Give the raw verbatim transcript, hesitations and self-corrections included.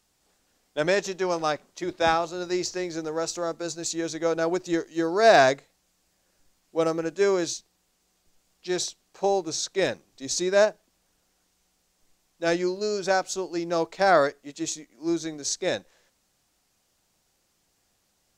Now imagine doing like two thousand of these things in the restaurant business years ago. Now with your, your rag, what I'm going to do is just pull the skin. Do you see that? Now you lose absolutely no carrot. You're just losing the skin.